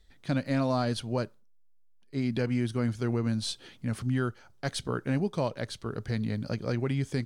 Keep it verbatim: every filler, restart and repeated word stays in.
kind of analyze what A E W is going for their women's, you know, from your expert, and I will call it expert opinion. Like, like, what do you think